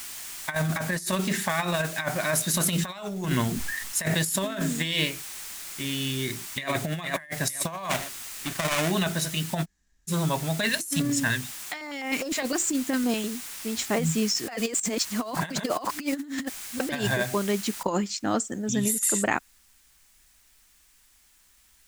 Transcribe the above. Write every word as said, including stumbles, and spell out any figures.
a, a pessoa que fala, a, as pessoas têm que falar Uno. Se a pessoa vê e ela com uma carta só e falar Uno, a pessoa tem que comprar alguma coisa assim, hum, sabe? É, eu jogo assim também. A gente faz isso. Faria sete de orcos, de orcos briga quando é de corte. Nossa, meus isso. amigos ficam bravos.